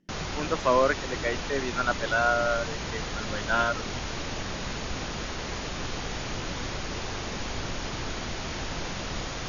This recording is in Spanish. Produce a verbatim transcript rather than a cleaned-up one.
Punto a favor que le caíste viendo la pelada, de que al bailar.